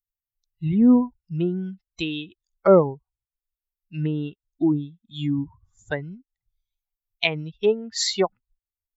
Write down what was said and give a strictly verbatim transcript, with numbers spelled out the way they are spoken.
Liu Ming De Earl Me Ui Yu Fen and Heng Siok